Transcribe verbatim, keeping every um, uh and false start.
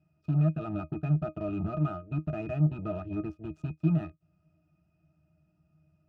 Cina telah melakukan patroli normal di perairan di bawah yurisdiksi Cina.